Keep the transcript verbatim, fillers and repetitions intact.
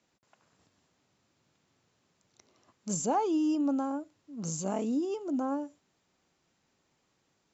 взаимно взаимно